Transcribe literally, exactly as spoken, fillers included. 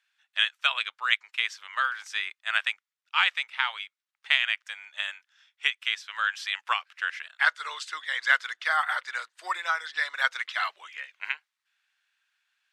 and it felt like a break in case of emergency, and I think I think Howie panicked and, and hit case of emergency and brought Patricia in. After those two games, after the Cow, after the forty-niners game and after the Cowboy game. Mm-hmm.